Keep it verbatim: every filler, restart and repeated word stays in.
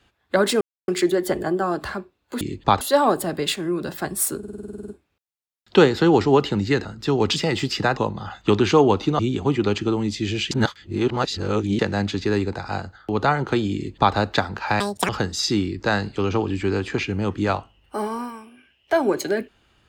然后这种直觉简单到它不需要再被深入的反思。对，所以我说我挺理解的。就我之前也去其他课嘛，有的时候我听到也会觉得这个东西其实是有什么简单直接的一个答案。我当然可以把它展开讲很细，但有的时候我就觉得确实没有必要。哦，但我觉得